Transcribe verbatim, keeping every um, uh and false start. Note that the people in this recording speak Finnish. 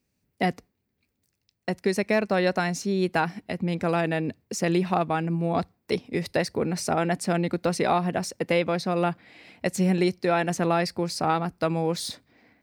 että et kyllä se kertoo jotain siitä, että minkälainen se lihavan muotti yhteiskunnassa on, että se on niin kuin tosi ahdas, että ei voisi olla, että siihen liittyy aina se laiskuus, saamattomuus,